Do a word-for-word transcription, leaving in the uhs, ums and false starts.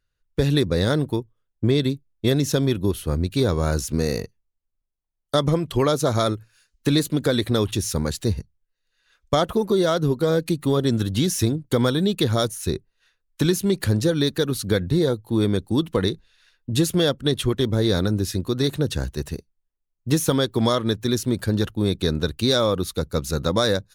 پہلے بیان کو میری یعنی سمیر گوسوامی کی آواز میں۔ اب ہم تھوڑا سا حال طلسم کا لکھنا اچت سمجھتے ہیں۔ پاٹھکوں کو یاد ہوگا کہ کنور اندرجیت سنگھ کملنی کے ہاتھ سے طلسمی کھنجر لے کر اس گڈھے یا کنویں میں کود پڑے جس میں اپنے چھوٹے بھائی آنند سنگھ کو دیکھنا چاہتے تھے۔ جس سمے کمار نے طلسمی کھنجر کنویں کے اندر کیا اور اس کا قبضہ دبایا